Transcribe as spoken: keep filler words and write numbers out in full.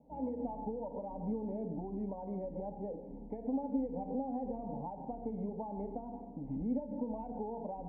नेता को अपराधियों ने गोली मारी है। जहाँ कैथमा की ये घटना है जहाँ भाजपा के युवा नेता धीरज कुमार को अपराधी